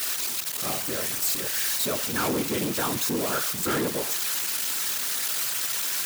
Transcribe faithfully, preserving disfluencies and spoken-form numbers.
uh, variance here. So now we're getting down to our variable